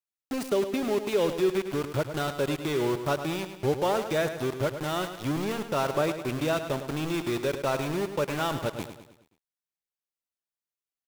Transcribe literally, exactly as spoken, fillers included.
સૌથી મોટી ઔદ્યોગિક દુર્ઘટના તરીકે ઓળખાતી ભોપાલ ગેસ દુર્ઘટના યુનિયન કાર્બાઇડ ઇન્ડિયા કંપનીની બેદરકારીનું પરિણામ હતી.